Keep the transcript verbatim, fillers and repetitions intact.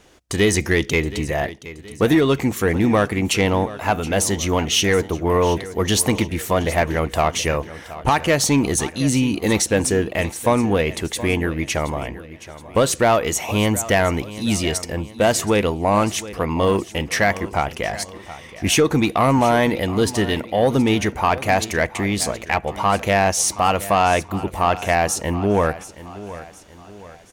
Today's a great day to do that. Whether you're looking for a new marketing channel, have a message you want to share with the world, or just think it'd be fun to have your own talk show, podcasting is an easy, inexpensive, and fun way to expand your reach online. Buzzsprout is hands down the easiest and best way to launch, promote, and track your podcast. Your show can be online and listed in all the major podcast directories like Apple Podcasts, Spotify, Google Podcasts, and more.